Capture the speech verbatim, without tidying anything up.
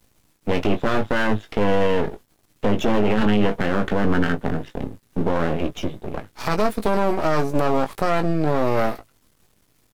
que quizás sabes که به جای دیگه همه یه پیام که من نتونستیم با هیچ چیز دیگه. هدفتونم از نواختن